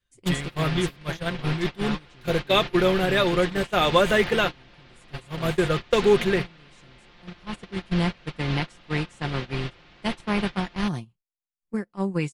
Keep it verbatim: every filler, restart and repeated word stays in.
जेव्हा मी स्मशानभूमीतून थरकाप उडवणाऱ्या ओरडण्याचा आवाज ऐकला तेव्हा माझे रक्त गोठले. And possibly connect with their next great summer read. That's right up our alley. We're always